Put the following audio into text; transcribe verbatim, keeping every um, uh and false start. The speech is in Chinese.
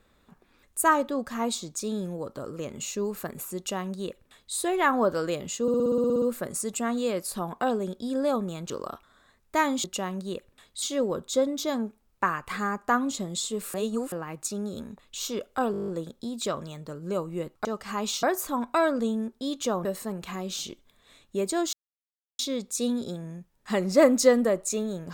再度开始经营我的脸书粉丝专页。虽然我的脸书粉丝专页从二零一六年有了，但是专页是我真正把它当成是服务来经营，是二零一九年的六月就开始。而从二零一九月份开始，也就是经营很认真的经营